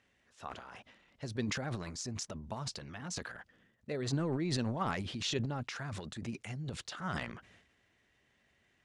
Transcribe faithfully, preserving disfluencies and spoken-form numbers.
thought I, has been traveling since the Boston Massacre. There is no reason why he should not travel to the end of time.